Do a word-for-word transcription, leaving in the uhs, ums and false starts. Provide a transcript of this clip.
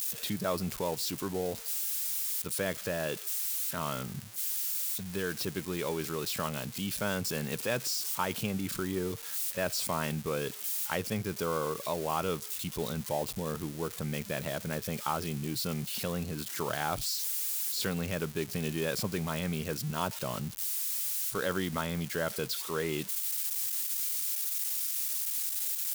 two thousand twelve Super Bowl. The fact that um, they're typically always really strong on defense, and if that's eye candy for you, that's fine, but I think that there are a lot of people in Baltimore who work to make that happen. I think Ozzie Newsome killing his drafts certainly had a big thing to do that, something Miami has not done. For every Miami draft that's great,